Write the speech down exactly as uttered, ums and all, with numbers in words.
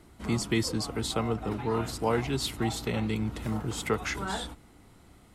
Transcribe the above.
These bases are some of the world's largest freestanding timber structures.